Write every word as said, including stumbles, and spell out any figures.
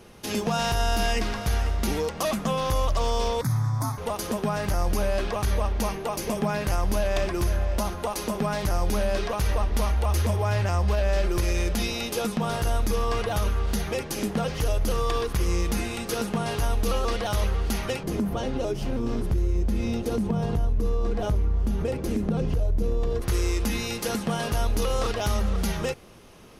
Wine, oh oh oh oh. Wah wah wine and well, wah wah wah wah wah wine and well, wah wah wah wine and well, wah wah wah wah wah wine and well. Baby, just wine and go down, make you touch your toes. Baby, just wine and go down, make you find your shoes. Baby, just wine and go down, make you touch your toes. Baby, just wine and go down, make